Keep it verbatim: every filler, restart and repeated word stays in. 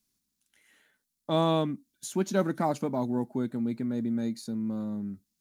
Um, switch it over to college football real quick, and we can maybe make some um